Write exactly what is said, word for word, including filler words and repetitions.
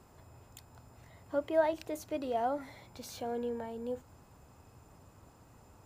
Hope you liked this video, just showing you my new